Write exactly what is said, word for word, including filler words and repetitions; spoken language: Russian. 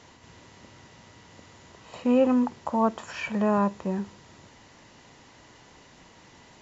фильм кот в шляпе